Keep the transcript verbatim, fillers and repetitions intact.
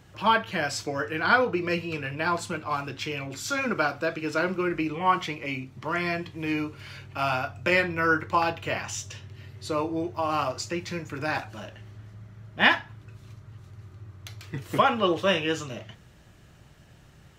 podcast for it, and I will be making an announcement on the channel soon about that, because I'm going to be launching a brand new uh, Band Nerd podcast. So we'll uh, stay tuned for that. But Matt, fun little thing, isn't it?